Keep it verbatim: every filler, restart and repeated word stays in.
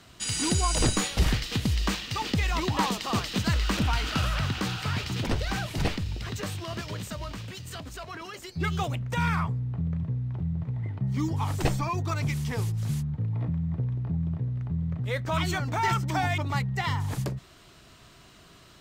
You want to... Don't get off now, time. Let it fight. Fight. Yes. I just love it when someone beats up someone who isn't me. You're going down. You are so gonna get killed. Here comes I your pound cake from my dad.